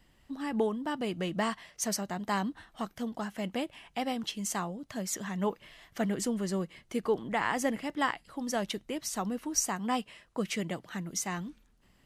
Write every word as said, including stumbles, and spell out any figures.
hai bốn ba bảy bảy ba sáu sáu tám tám hoặc thông qua fanpage ép em chín sáu Thời sự Hà Nội. Và nội dung vừa rồi thì cũng đã dần khép lại khung giờ trực tiếp sáu mươi phút sáng nay của Chuyển động Hà Nội sáng.